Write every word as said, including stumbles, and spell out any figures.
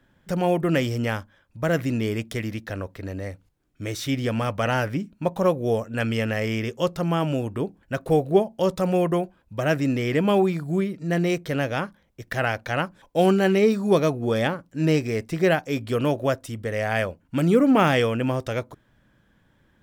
Ta maũndũ na ihenya, mbarathi nĩ ĩrĩ kĩririkano kĩnene. Meciria ma mbarathi makoragwo na mĩena ĩrĩ o ta ma mũndũ, na koguo o ta mũndũ, mbarathi nĩ ĩrĩ mawĩigwi na nĩ ĩkenaga, ĩkarakara, ona nĩ ĩiguaga guoya na ĩgetigĩra ĩngĩona ũgwati mbere yayo. Maniũrũ mayo nĩ mahotaga